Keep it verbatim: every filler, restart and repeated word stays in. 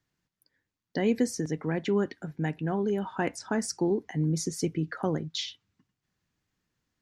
Davis is a graduate of Magnolia Heights High School and Mississippi College.